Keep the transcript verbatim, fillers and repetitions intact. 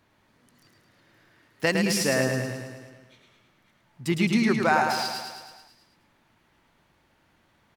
Then he said, "Did you do your best?"